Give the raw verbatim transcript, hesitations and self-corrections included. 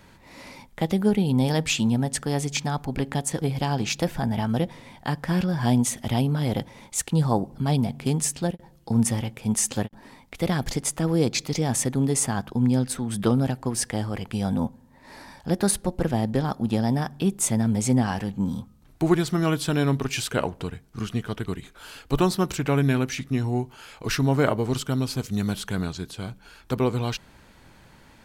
Kategorii nejlepší německojazyčná publikace vyhráli Stefan Rammer a Karl-Heinz Reimayer s knihou Meine Künstler, unsere Künstler, která představuje sedmdesát čtyři umělců z dolnorakouského regionu. Letos poprvé byla udělena i cena mezinárodní. Původně jsme měli ceny jenom pro české autory v různých kategoriích. Potom jsme přidali nejlepší knihu o Šumavě a Bavorském lese v německém jazyce. Ta byla vyhlášena